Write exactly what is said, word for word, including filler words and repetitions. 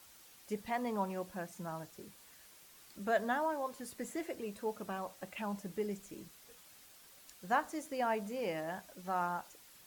depending on your personality. But now I want to specifically talk about accountability. That is the idea that